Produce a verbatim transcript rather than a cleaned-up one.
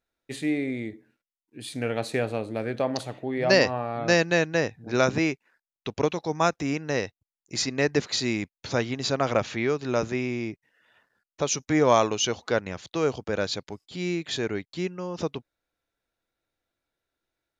η συνεργασία σας, δηλαδή το άμα σ' ακούει, ναι, άμα... Ναι, ναι, ναι. Δηλαδή το πρώτο κομμάτι είναι η συνέντευξη που θα γίνει σε ένα γραφείο, δηλαδή θα σου πει ο άλλος έχω κάνει αυτό, έχω περάσει από εκεί, ξέρω εκείνο, θα το